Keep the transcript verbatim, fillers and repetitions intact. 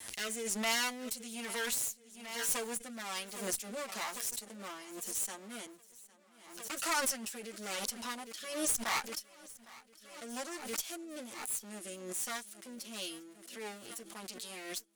As is man to the universe, so was the mind of Mister Wilcox to the minds of some men. A concentrated light upon a tiny spot, a little ten minutes moving self-contained through its appointed years.